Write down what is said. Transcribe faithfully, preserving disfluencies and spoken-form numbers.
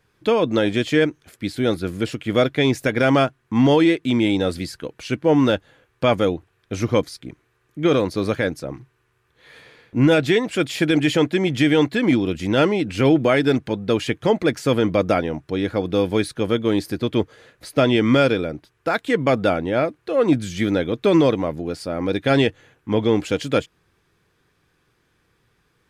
To odnajdziecie wpisując w wyszukiwarkę Instagrama moje imię i nazwisko. Przypomnę, Paweł Żuchowski. Gorąco zachęcam. Na dzień przed siedemdziesiątymi dziewiątymi urodzinami Joe Biden poddał się kompleksowym badaniom. Pojechał do Wojskowego Instytutu w stanie Maryland. Takie badania to nic dziwnego, to norma w U S A. Amerykanie mogą przeczytać